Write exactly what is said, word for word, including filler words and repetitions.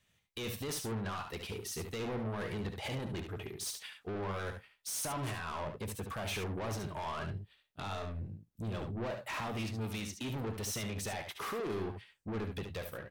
If this were not the case, if they were more independently produced, or somehow if the pressure wasn't on, um, you know, what how these movies, even with the same exact crew, would have been different.